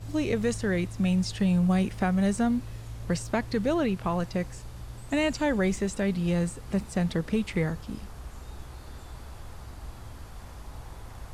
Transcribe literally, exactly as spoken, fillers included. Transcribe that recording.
completely eviscerates mainstream white feminism, respectability politics, and anti-racist ideas that center patriarchy.